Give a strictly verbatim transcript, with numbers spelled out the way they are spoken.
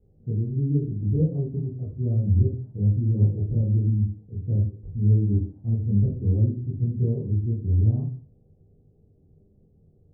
Chceme vědět, kde autobus aktuálně je a jaký je jeho opravdový čas příjezdu. Alespoň takto laicky jsem to vysvětlil já.